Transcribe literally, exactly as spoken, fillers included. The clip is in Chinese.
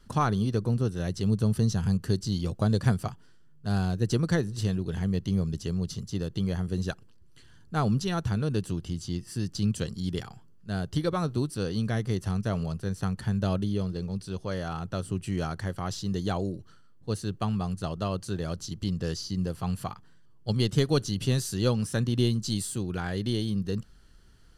跨领域的工作者来节目中分享和科技有关的看法。那在节目开始之前，如果你还没有订阅我们的节目，请记得订阅和分享。那我们今天要谈论的主题其实是精准医疗。那 T 哥帮的读者应该可以常在我们网站上看到利用人工智慧啊、大数据啊，开发新的药物，或是帮忙找到治疗疾病的新的方法。我们也贴过几篇使用 三 D 列印技术来列印人